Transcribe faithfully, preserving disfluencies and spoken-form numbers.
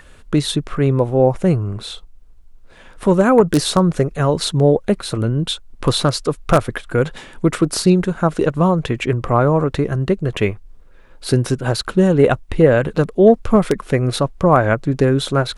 be supreme of all things. For there would be something else more excellent, possessed of perfect good, which would seem to have the advantage in priority and dignity, since it has clearly appeared that all perfect things are prior to those less